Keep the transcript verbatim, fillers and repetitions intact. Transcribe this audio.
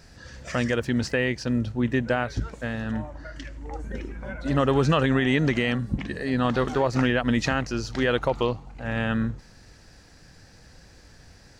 try and get a few mistakes, and we did that. Um, you know, there was nothing really in the game. You know, there, there wasn't really that many chances. We had a couple. Um,